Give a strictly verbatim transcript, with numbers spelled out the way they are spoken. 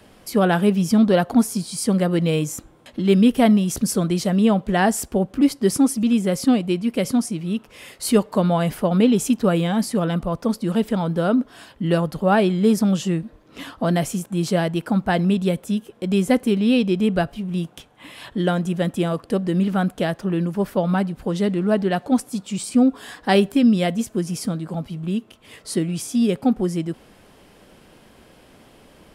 sur la révision de la Constitution gabonaise. Les mécanismes sont déjà mis en place pour plus de sensibilisation et d'éducation civique sur comment informer les citoyens sur l'importance du référendum, leurs droits et les enjeux. On assiste déjà à des campagnes médiatiques, des ateliers et des débats publics. Lundi vingt et un octobre deux mille vingt-quatre, le nouveau format du projet de loi de la Constitution a été mis à disposition du grand public. Celui-ci est composé de